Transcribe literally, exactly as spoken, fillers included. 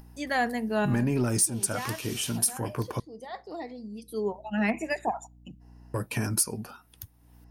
一的那个 many license applications for proposal 土家族还是彝族，我忘了，还是个少数 or cancelled